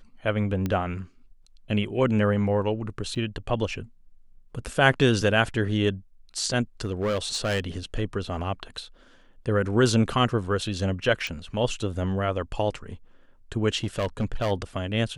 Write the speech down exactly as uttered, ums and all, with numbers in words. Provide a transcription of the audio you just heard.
having been done, any ordinary mortal would have proceeded to publish it. But the fact is that after he had sent to the Royal Society his papers on optics, there had risen controversies and objections, most of them rather paltry, to which he felt compelled to find answers.